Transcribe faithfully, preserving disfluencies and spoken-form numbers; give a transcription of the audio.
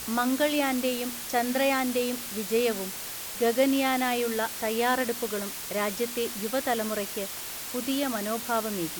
മംഗൾയാന്റെയും ചന്ദ്രയാന്റെയും വിജയവും ഗഗൻയാനായുള്ള തയ്യാറെടുപ്പുകളും രാജ്യത്തെ യുവതലമുറയ്ക്ക് പുതിയ മനോഭാവമേകി.